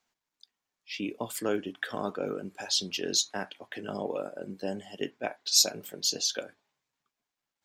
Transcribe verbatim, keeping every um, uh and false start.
She offloaded cargo and passengers at Okinawa and then headed back to San Francisco.